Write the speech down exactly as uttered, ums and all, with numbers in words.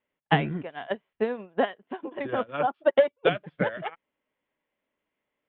I'm Mhm. gonna assume that something Yeah, was that's something. that's fair.